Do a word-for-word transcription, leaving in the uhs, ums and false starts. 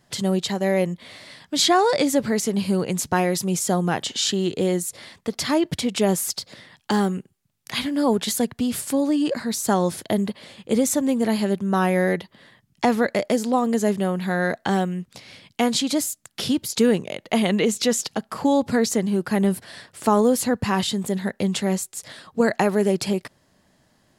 to know each other. And Michelle is a person who inspires me so much. She is the type to just, um, I don't know, just like be fully herself. And it is something that I have admired ever, as long as I've known her. Um, and she just keeps doing it and is just a cool person who kind of follows her passions and her interests wherever they take.